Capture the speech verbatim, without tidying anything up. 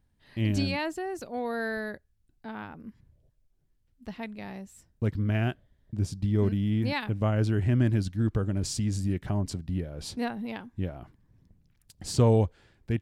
And Diaz's or um, the head guys? Like Matt, this D O D mm, yeah. advisor, him and his group are going to seize the accounts of Diaz. Yeah, yeah. Yeah. So they